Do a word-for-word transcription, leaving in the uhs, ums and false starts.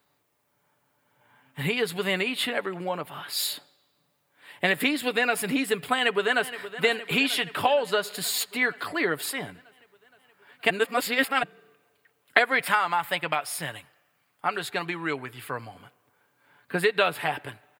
And he is within each and every one of us. And if he's within us and he's implanted within us, then he should cause us to steer clear of sin. Every time I think about sinning, I'm just going to be real with you for a moment, because it does happen.